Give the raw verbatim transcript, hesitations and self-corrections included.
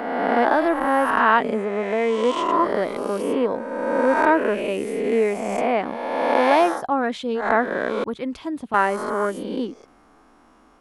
The other part is of a very rich wood or seal, with darker face, ears, and tail. The legs are a shade darker, which intensifies towards the east.